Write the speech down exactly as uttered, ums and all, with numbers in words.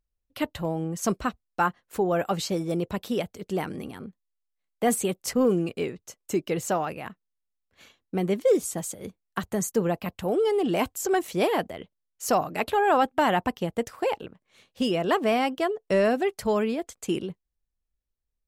kartong som pappa får av tjejen i paketutlämningen. Den ser tung ut, tycker Saga. Men det visar sig att den stora kartongen är lätt som en fjäder. Saga klarar av att bära paketet själv, hela vägen över torget till.